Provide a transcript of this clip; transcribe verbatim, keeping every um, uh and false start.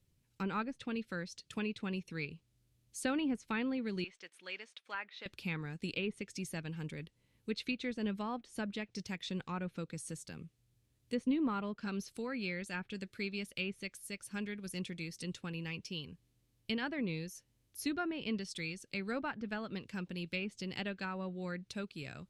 On August twenty-first, twenty twenty-three, Sony has finally released its latest flagship camera, the A sixty-seven hundred, which features an evolved subject detection autofocus system. This new model comes four years after the previous A sixty-six hundred was introduced in twenty nineteen. In other news, Tsubame Industries, a robot development company based in Edogawa Ward, Tokyo,